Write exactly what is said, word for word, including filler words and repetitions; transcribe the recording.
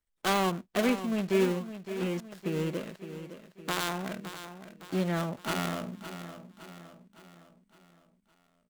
Um, everything we do is creative. Um, you know, um,